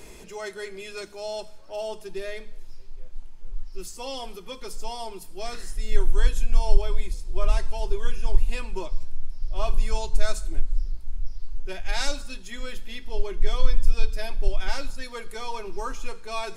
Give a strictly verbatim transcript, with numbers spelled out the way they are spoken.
Enjoy great music all, all today. The Psalms, the book of Psalms, was the original, what we, what I call the original hymn book of the Old Testament. That as the Jewish people would go into the temple, as they would go and worship God,